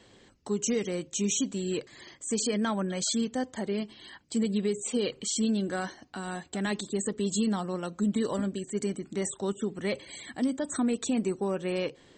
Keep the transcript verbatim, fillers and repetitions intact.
Kujure Jushidi Seshena Wanashita Tare Chinibese Shininga Kanaki Kesa Pijina Lola Gundu Olympic City Desco Subre Anita Tame Kendi Gore